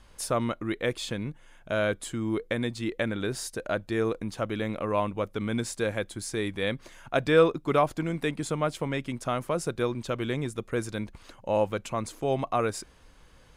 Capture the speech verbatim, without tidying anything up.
some reaction uh, to energy analyst Adele Nchabileng around what the minister had to say there. Adele, good afternoon. Thank you so much for making time for us. Adele Nchabileng is the president of uh, Transform R S